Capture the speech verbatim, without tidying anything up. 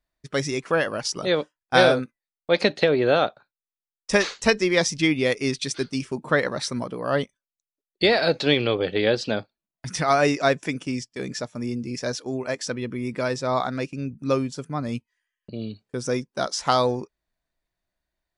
He's basically a creator wrestler. Yeah, yeah. Um, I could tell you that. Ted, Ted DiBiase Junior is just the default creator wrestler model, right? Yeah, I don't even know where he is now. I, I think he's doing stuff on the indies, as all ex-W W E guys are, and making loads of money. Because mm. they that's how